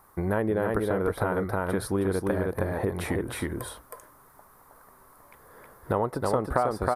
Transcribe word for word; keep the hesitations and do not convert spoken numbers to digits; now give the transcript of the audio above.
ninety-nine percent of the time, time just leave just it at leave that, it at that and hit choose. choose. Now once it's now, on process,